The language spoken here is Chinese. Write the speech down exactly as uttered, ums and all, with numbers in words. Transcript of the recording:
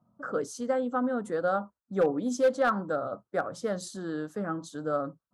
可惜，但一方面又觉得有一些这样的表现是非常值得